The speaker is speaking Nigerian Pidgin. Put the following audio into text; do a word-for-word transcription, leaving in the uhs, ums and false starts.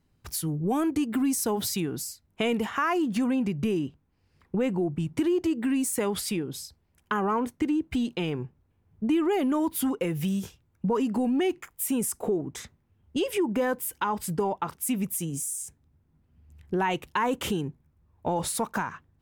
to one degree Celsius, and high during the day wey go be three degrees Celsius around three p m The rain no too heavy, but e go make things cold. If you get outdoor activities like hiking or soccer,